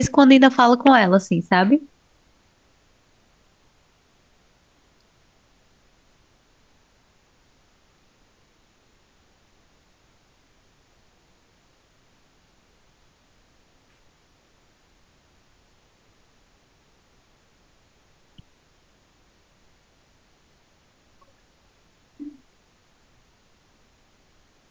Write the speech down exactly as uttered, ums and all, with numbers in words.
quando ainda falo com ela, assim, sabe?